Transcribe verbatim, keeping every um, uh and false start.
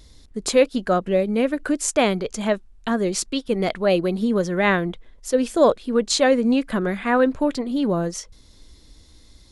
The turkey gobbler never could stand it to have others speak in that way when he was around, so he thought he would show the newcomer how important he was.